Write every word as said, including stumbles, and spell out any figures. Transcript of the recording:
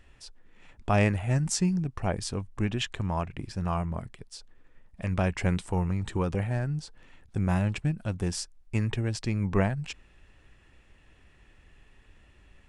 By enhancing the price of British commodities in our markets, and by transforming to other hands the management of this interesting branch